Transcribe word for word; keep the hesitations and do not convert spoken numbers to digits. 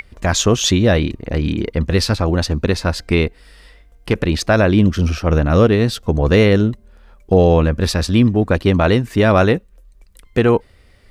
casos sí, hay, hay empresas, algunas empresas que, que preinstala Linux en sus ordenadores, como Dell o la empresa Slimbook aquí en Valencia, ¿vale? Pero